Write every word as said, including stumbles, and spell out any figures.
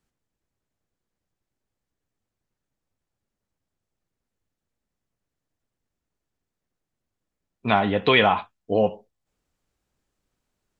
那也对啦，我